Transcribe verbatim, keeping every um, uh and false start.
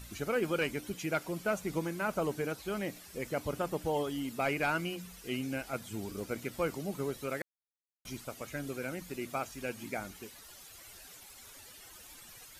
Dice, però io vorrei che tu ci raccontassi com'è nata l'operazione eh, che ha portato poi Bairami in azzurro, perché poi comunque questo ragazzo ci sta facendo veramente dei passi da gigante.